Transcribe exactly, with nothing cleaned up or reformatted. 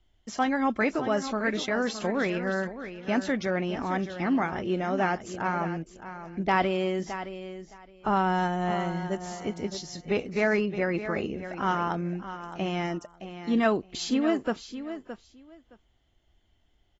Just telling her how brave it was for her to share her story, her cancer journey on camera. You know, that's, um, that is, uh, that's, it's, it's just very, very brave. Um, and, you know, she was the, she was the,